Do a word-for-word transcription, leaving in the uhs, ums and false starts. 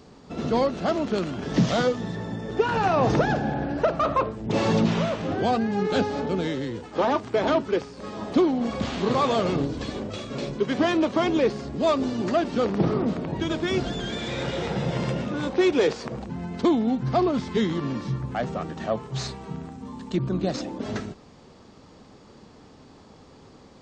George Hamilton has one destiny. To help the helpless. Two brothers. To befriend the friendless. One legend. To defeat the feedless. Two color schemes. I found it helps to keep them guessing.